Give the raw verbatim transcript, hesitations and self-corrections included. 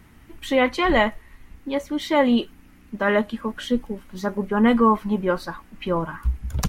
Przyjaciele nie słyszeli dalekich okrzyków zagubionego w niebiosach upiora.